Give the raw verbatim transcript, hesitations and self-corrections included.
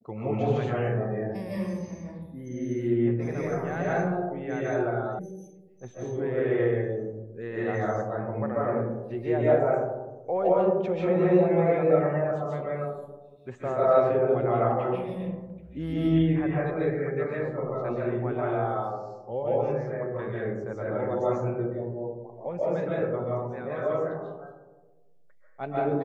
con con mucho muchos sueño. años también. Ujú. Y fíjate que en la mañana fui al, estuve eh, eh, hasta como, bueno, bueno, llegué a llegué a las las ocho y ocho y media, media, nueve de nueve la de la mañana mañana más o más o menos. menos. Estaba Estaba haciendo haciendo como a las como a las ocho. ocho. Y Y fíjate fíjate que que después de después de eso, eso, bueno, bueno, salí salí como a como a las las once once porque porque se se alargó alargó bastante bastante el el tiempo. tiempo. Once y Once y media, media, perdón, once y perdón, media, once y media, doce. doce. Anduve